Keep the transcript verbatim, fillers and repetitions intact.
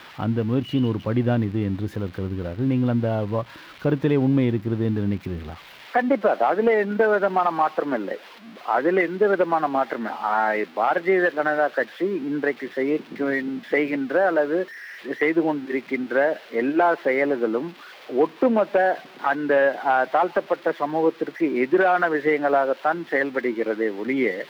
அந்த முயற்சியின் ஒரு படிதான் இது என்று சிலர் கருதுகிறார்கள். நீங்கள் அந்த கருத்திலே உண்மை இருக்கிறது என்று நினைக்கிறீர்களா? கண்டிப்பாக அதுல எந்த விதமான மாற்றமும் இல்லை. அதுல எந்த விதமான மாற்றமே பாரதிய ஜனதா கட்சி இன்றைக்கு செய்கின்ற அல்லது செய்து கொண்டிருக்கின்ற எல்லா செயல்களும் ஒட்டுமொத்த அந்த தாழ்த்தப்பட்ட சமூகத்திற்கு எதிரான விஷயங்களாகத்தான் செயல்படுகிறதே ஒழிய